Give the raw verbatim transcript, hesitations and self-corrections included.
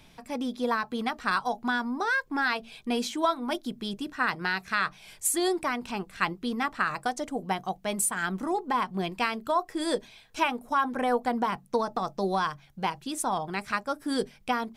คดีกีฬาปีนหน้าผาออกมามากมายในช่วงไม่กี่ปีที่ผ่านมาค่ะซึ่งการแข่งขันปีนหน้าผาก็จะถูกแบ่งออกเป็นสามรูปแบบเหมือนกันก็คือแข่งความเร็วกันแบบตัวต่อตัวแบบที่สองนะคะก็คือการ